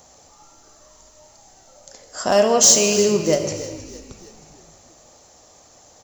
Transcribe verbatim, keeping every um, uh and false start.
хорошие любят